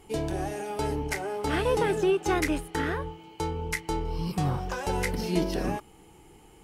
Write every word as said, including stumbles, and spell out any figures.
誰がじいちゃんですか？今じいちゃん